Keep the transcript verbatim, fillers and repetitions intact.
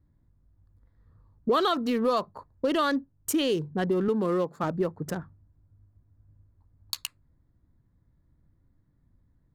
One of the rock wey don tey na the Olumo rock for Abeokuta.